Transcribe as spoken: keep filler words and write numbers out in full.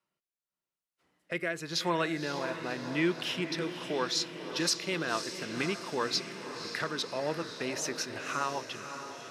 Hey guys, I just want to let you know I have my new keto course just came out. It's a mini course. It covers all the basics and how to